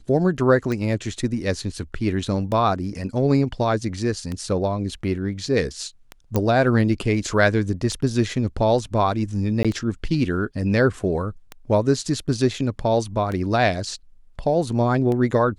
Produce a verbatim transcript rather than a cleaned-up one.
Former directly answers to the essence of Peter's own body and only implies existence so long as Peter exists. The latter indicates rather the disposition of Paul's body than the nature of Peter, and therefore, while this disposition of Paul's body lasts, Paul's mind will regard